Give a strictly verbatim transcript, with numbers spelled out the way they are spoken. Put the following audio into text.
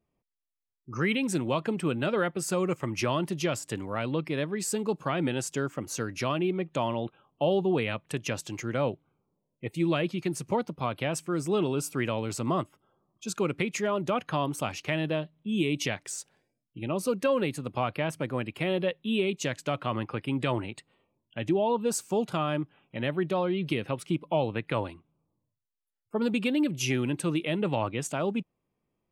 Greetings and welcome to another episode of From John to Justin, where I look at every single Prime Minister from Sir John E. Macdonald all the way up to Justin Trudeau. If you like, you can support the podcast for as little as three dollars a month. Just go to patreon.com slash Canada EHX. You can also donate to the podcast by going to Canada E H X dot com and clicking donate. I do all of this full time, and every dollar you give helps keep all of it going. From the beginning of June until the end of August, I will be